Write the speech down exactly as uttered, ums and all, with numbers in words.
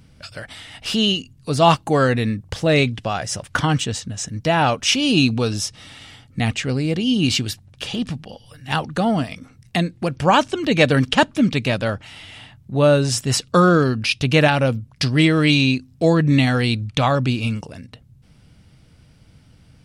other. He was awkward and plagued by self-consciousness and doubt. She was naturally at ease. She was capable and outgoing. And what brought them together and kept them together was this urge to get out of dreary, ordinary Derby, England.